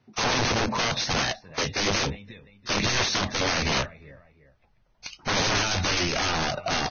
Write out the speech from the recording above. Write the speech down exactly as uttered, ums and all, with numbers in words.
going from crops that, that they do. They do. So here's something right here. Right here. We have a, uh, uh,